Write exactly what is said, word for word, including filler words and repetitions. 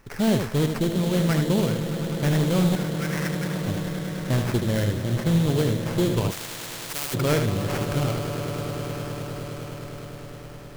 Because they've taken away my Lord, and I know not what happened, answered Mary, and turning away, stillborn, saw the garden of God.